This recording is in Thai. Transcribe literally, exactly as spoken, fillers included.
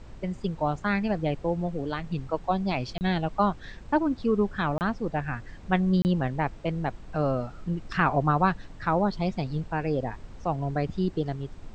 เป็นสิ่งก่อสร้างที่แบบใหญ่โตโมโหลานหินก็ก้อนใหญ่ใช่ไหมแล้วก็ถ้าคุณคิวดูข่าวล่าสุดอะค่ะมันมีเหมือนแบบเป็นแบบเออข่าวออกมาว่าเขาอะใช้แสงอินฟราเรดอะส่องลงไปที่พีระมิด